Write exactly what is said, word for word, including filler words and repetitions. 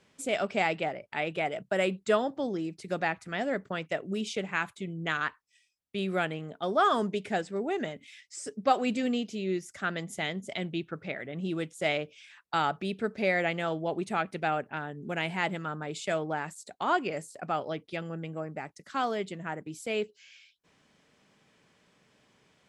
say, okay, I get it. I get it. But I don't believe, to go back to my other point, that we should have to not be running alone because we're women. So, but we do need to use common sense and be prepared. And he would say, uh, be prepared. I know what we talked about on when I had him on my show last August about like young women going back to college and how to be safe.